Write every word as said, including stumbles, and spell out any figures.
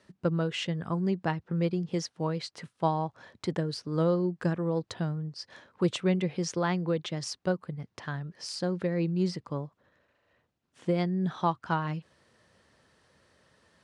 emotion only by permitting his voice to fall to those low guttural tones which render his language as spoken at times so very musical. Then Hawkeye,